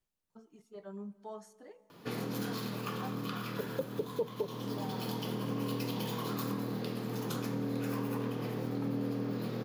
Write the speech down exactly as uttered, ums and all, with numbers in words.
hicieron un postre.